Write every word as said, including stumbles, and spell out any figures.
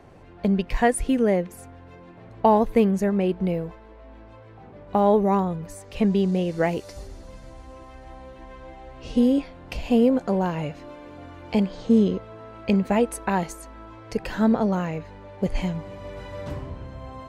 and because he lives, all things are made new. All wrongs can be made right. He came alive, and he invites us to come alive with him.